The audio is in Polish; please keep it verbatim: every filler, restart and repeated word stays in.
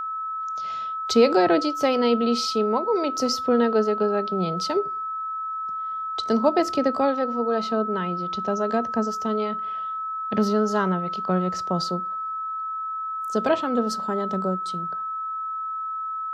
Czy jego rodzice i najbliżsi mogą mieć coś wspólnego z jego zaginięciem? Czy ten chłopiec kiedykolwiek w ogóle się odnajdzie? Czy ta zagadka zostanie rozwiązana w jakikolwiek sposób? Zapraszam do wysłuchania tego odcinka.